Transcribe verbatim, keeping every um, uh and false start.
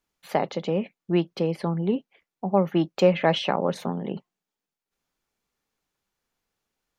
Saturday, weekdays only, or weekday rush hours only?